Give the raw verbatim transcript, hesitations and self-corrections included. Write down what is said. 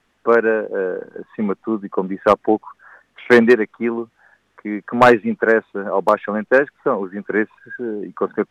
para, uh, acima de tudo, e como disse há pouco, defender aquilo que, que mais interessa ao Baixo Alentejo, que são os interesses uh, e, consequentemente,